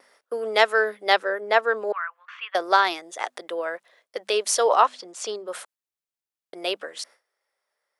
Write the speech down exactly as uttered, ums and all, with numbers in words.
who never, never, never more will see the lions at the door that they've so often seen before, the neighbors.